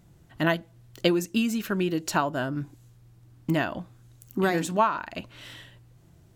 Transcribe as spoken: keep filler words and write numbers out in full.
And I, it was easy for me to tell them, no, right. Here's why.